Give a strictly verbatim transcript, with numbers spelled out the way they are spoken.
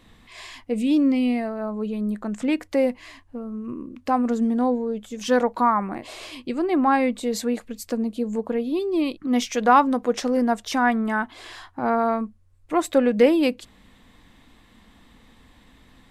Війни, воєнні конфлікти там розміновують вже роками. І вони мають своїх представників в Україні. Нещодавно почали навчання просто людей, які